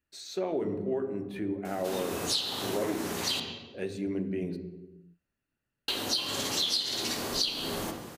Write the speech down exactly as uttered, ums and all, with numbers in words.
so important to our growth as human beings.